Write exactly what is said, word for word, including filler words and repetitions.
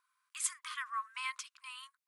Isn't that a romantic name?